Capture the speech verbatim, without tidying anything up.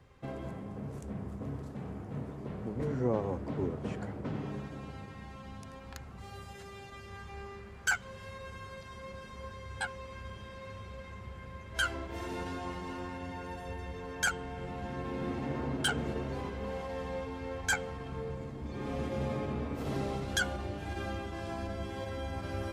Убежала курочка.